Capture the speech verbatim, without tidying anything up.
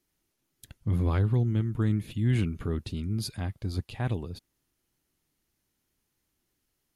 Viral membrane fusion proteins act as a catalyst.